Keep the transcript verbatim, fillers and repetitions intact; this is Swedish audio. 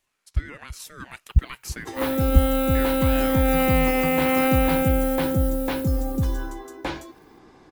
styr mig så mycket på Lexi.